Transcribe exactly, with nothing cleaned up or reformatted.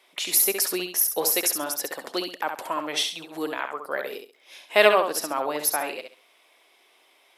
you six weeks or six months to complete. I promise you will not regret it. Head on over to my website